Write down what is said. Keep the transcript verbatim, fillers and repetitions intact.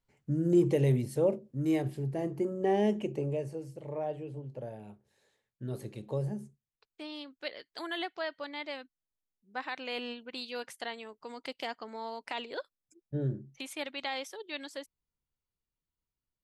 Ni televisor, ni absolutamente nada que tenga esos rayos ultra no sé qué cosas. Sí, pero uno le puede poner, eh, bajarle el brillo extraño, como que queda como cálido. Mm. ¿Sí servirá eso? Yo no sé.